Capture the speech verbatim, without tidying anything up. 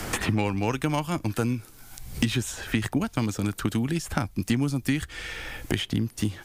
die morgen morgen machen und dann ist es vielleicht gut, wenn man so eine To-Do-List hat. Und die muss natürlich bestimmte